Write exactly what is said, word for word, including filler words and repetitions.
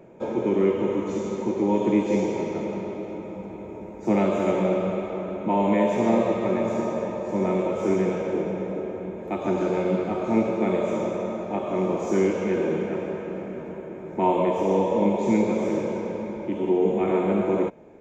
그도를 거두지 거두어 드리지 못한다. 선한 사람은 마음에 선한 곳간에서 선한 것을 내놓고 악한 자는 악한 곳간에서 악한 것을 내놓는다. 마음에서 넘치는 것을 입으로 말하는 버릇